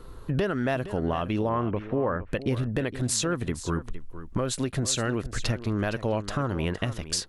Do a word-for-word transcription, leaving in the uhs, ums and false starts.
been a medical lobby long before, but it had been a conservative group, mostly concerned with protecting medical autonomy and ethics.